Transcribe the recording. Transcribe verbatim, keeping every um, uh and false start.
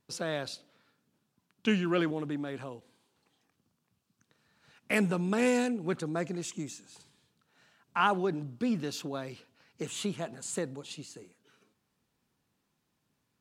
asked, do you really want to be made whole? And the man went to making excuses. I wouldn't be this way if she hadn't said what she said.